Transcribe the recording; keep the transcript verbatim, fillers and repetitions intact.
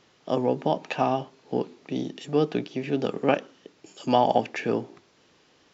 a robot car would be able to give you the right amount of thrill